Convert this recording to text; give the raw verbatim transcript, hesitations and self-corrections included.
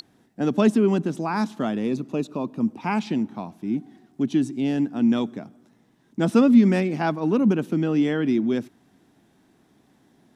And the place that we went this last Friday is a place called Compassion Coffee, which is in Anoka. Now, some of you may have a little bit of familiarity with